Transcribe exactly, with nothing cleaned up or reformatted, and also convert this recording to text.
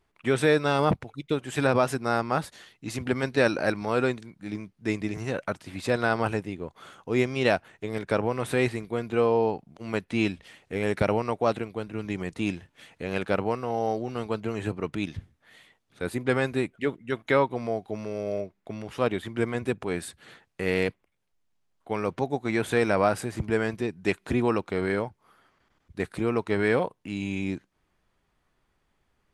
Yo sé nada más poquito, yo sé las bases nada más y simplemente al, al modelo de in- de inteligencia artificial nada más le digo, oye mira, en el carbono seis encuentro un metil, en el carbono cuatro encuentro un dimetil, en el carbono uno encuentro un isopropil. O sea, simplemente yo, yo quedo como, como, como usuario, simplemente pues eh, con lo poco que yo sé de la base, simplemente describo lo que veo, describo lo que veo y